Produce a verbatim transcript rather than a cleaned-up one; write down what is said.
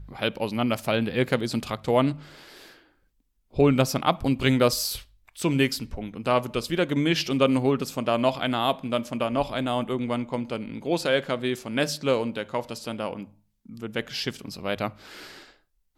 halb auseinanderfallende L K Ws und Traktoren, holen das dann ab und bringen das zum nächsten Punkt. Und da wird das wieder gemischt und dann holt es von da noch einer ab und dann von da noch einer und irgendwann kommt dann ein großer L K W von Nestle und der kauft das dann da und wird weggeschifft und so weiter.